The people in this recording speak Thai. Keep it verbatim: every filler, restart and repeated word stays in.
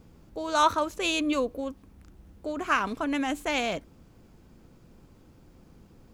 กูรอเขาซีนอยู่กูกูถามคนในเมสเสจ